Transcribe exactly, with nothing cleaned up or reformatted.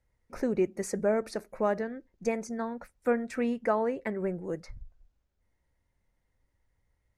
included the suburbs of Croydon, Dandenong, Ferntree Gully and Ringwood.